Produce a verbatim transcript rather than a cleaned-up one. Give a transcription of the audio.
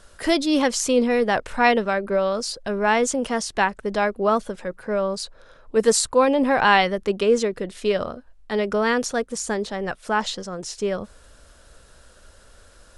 Could ye have seen her, that pride of our girls, arise and cast back the dark wealth of her curls, with a scorn in her eye that the gazer could feel, and a glance like the sunshine that flashes on steel?